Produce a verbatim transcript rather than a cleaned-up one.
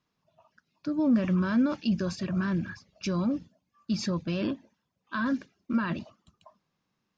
Tuvo un hermano y dos hermanas, John, Isobel and Mary.